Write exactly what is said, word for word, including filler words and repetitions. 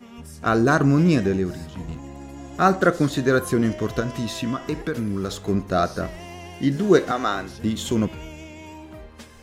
all'armonia delle origini. Altra considerazione importantissima e per nulla scontata: i due amanti sono